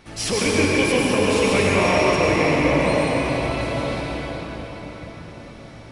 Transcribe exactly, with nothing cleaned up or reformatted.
それでこそ倒しがいがあるという。